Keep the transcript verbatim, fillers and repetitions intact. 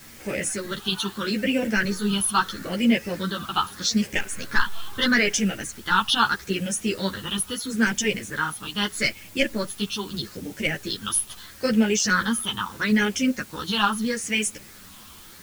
koje se u vrtiću Kolibri organizuje svake godine povodom vaskršnjih praznika. Prema rečima vaspitača, aktivnosti ove vrste su značajne za razvoj dece jer podstiču njihovu kreativnost. Kod mališana se na ovaj način također razvija svest